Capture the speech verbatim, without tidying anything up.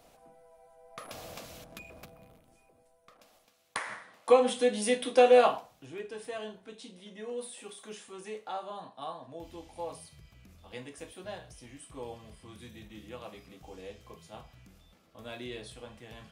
Comme je te disais tout à l'heure, je vais te faire une petite vidéo sur ce que je faisais avant, hein, motocross. Rien d'exceptionnel, c'est juste qu'on faisait des délires avec les collègues, comme ça. On allait sur un terrain